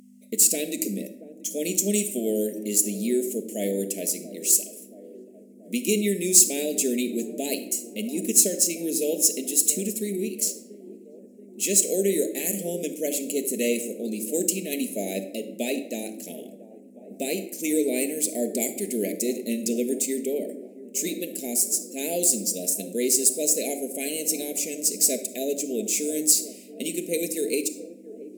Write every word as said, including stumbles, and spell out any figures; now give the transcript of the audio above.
It's time to commit. twenty twenty-four is the year for prioritizing yourself. Begin your new smile journey with Byte, and you could start seeing results in just two to three weeks. Just order your at-home impression kit today for only fourteen ninety-five at byte dot com. Byte clear liners are doctor-directed and delivered to your door. Treatment costs thousands less than braces, plus they offer financing options, accept eligible insurance, and you can pay with your H...